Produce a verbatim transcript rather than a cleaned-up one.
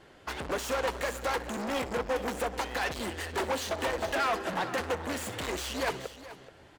My shorty can start to need, no one was a back at me. The way she get down, I take the whiskey, she